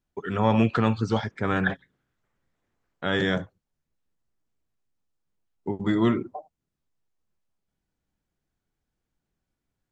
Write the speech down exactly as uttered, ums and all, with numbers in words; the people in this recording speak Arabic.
ان هو ممكن انقذ واحد كمان. ايوه. وبيقول